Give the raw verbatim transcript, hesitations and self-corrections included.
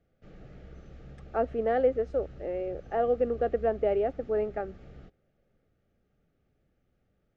al final es eso, eh, algo que nunca te plantearías te puede encantar.